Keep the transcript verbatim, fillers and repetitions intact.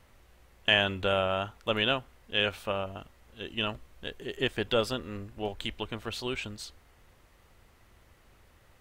and uh, let me know if uh, you know if it doesn't, and we'll keep looking for solutions.